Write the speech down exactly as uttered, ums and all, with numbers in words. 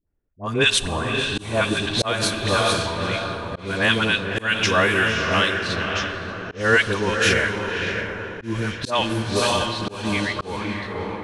On this point, we have the decisive testimony of an eminent French writer in the ninth century, Eric Cocher, who himself witnessed what he recorded.